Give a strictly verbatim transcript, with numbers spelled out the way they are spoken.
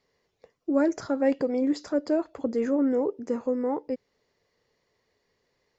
Wall travaille comme illustrateur pour des journaux, des romans et